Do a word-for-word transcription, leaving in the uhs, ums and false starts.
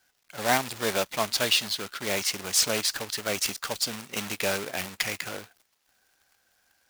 Around the river, plantations were created where slaves cultivated cotton, indigo, and cacao.